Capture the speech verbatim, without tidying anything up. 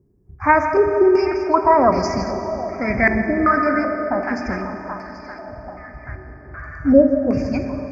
Hastings index কোথায় অবস্থিত? এটা নতুন নজরে পাকিস্তানে। Next question,